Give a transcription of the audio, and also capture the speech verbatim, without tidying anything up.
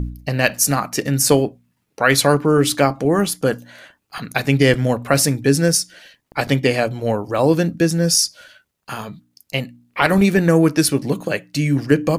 And that's not to insult Bryce Harper or Scott Boras, but um, I think they have more pressing business. I think they have more relevant business. Um, and I don't even know what this would look like. Do you rip up